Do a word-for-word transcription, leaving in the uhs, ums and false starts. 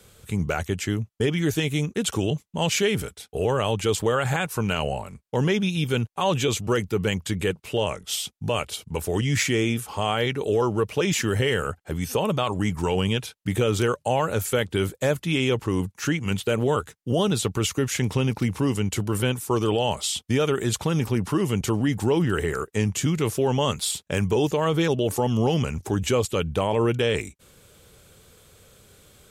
looking back at you. Maybe you're thinking, it's cool, I'll shave it. Or I'll just wear a hat from now on. Or maybe even, I'll just break the bank to get plugs. But before you shave, hide, or replace your hair, have you thought about regrowing it? Because there are effective F D A-approved treatments that work. One is a prescription clinically proven to prevent further loss. The other is clinically proven to regrow your hair in two to four months. And both are available from Roman for just a dollar a day.